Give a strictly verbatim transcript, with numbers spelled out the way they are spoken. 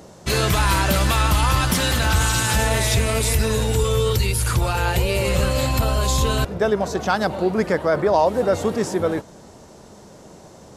Goodbye to my heart tonight. Hush, the world is quiet. Delim osjećanja publike koja je bila ovdje, da su utisivali